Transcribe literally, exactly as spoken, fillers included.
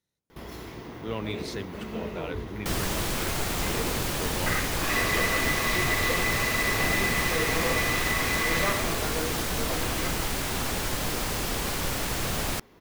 We don't need to say much more about it. We need to bring up